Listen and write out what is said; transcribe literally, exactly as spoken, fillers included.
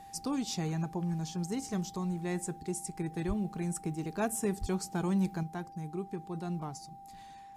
Стоича. Я напомню нашим зрителям, что он является пресс-секретарем украинской делегации в трехсторонней контактной группе по Донбассу.